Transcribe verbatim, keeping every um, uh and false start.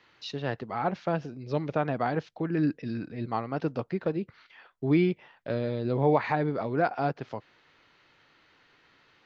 الشاشة هتبقى عارفة، النظام بتاعنا هيبقى عارف كل ال- ال- المعلومات الدقيقة دي. ولو هو حابب أو لأ تفكر